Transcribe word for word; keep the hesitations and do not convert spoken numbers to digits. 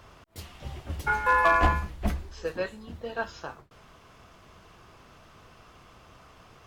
Severní terasa.